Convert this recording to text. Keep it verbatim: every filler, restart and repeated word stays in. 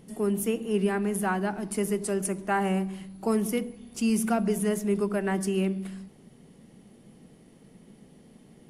कौन से एरिया में ज़्यादा अच्छे से चल सकता है, कौन से चीज़ का बिजनेस मेरे को करना चाहिए।